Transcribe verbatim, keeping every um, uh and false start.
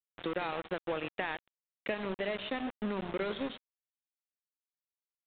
naturals de qualitat que nodreixen nombrosos